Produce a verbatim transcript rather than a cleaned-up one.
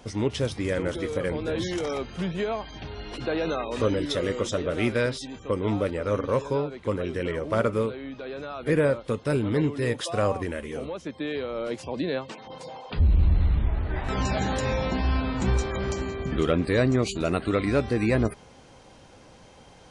Muchas dianas diferentes. Con el chaleco salvavidas, con un bañador rojo, con el de leopardo. Era totalmente extraordinario. Durante años, la naturalidad de Diana